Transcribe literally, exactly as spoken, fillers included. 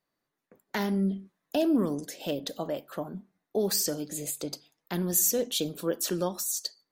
An "Emerald Head of Ekron" also existed and was searching for its lost